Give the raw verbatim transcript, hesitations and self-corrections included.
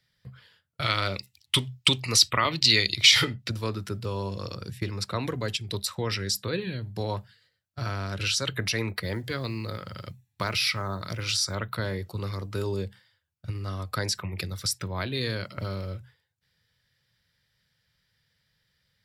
Тут, тут насправді, якщо підводити до фільму з Камбербетчем, тут схожа історія, бо режисерка Джейн Кемпіон, перша режисерка, яку нагородили на Каннському кінофестивалі,